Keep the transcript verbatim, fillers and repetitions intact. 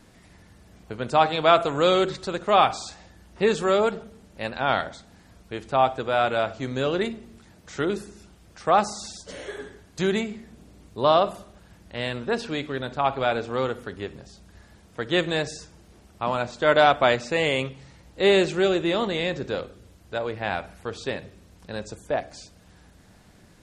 We've been talking about the road to the cross, His road and ours. We've talked about uh, humility, truth, trust, duty, love, and this week we're going to talk about His road of forgiveness. Forgiveness, I want to start out by saying, is really the only antidote that we have for sin and its effects.